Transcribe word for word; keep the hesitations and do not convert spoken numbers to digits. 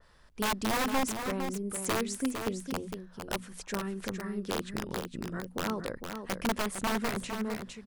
The idea has Brandon seriously thinking of withdrawing from her engagement with Mark Wilder. I confess never entered